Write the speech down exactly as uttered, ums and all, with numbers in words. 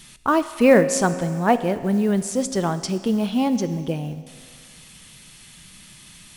I feared something like it when you insisted on taking a hand in the game.